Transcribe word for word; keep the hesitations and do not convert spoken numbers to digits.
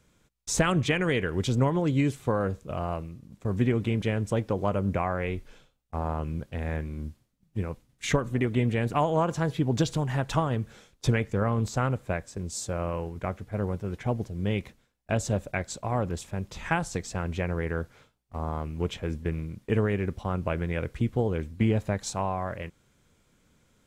Sound generator, which is normally used for um, for video game jams like the Ludum Dare, um, and you know, short video game jams. A lot of times people just don't have time to make their own sound effects, and so Doctor Petter went through the trouble to make S F X R, this fantastic sound generator, um, which has been iterated upon by many other people. There's B F X R and